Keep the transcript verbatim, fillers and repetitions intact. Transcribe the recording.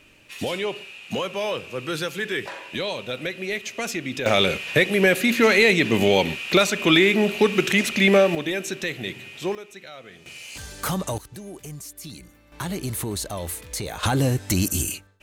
Moin Jupp. Moin Paul, was bist du ja flittig? Ja, das macht mich echt Spaß hier, bitte Halle. Häng mich mehr viel für eher hier beworben. Klasse Kollegen, gut Betriebsklima, modernste Technik. So lässt sich arbeiten. Komm auch du ins Team. Alle Infos auf t h halle punkt d e.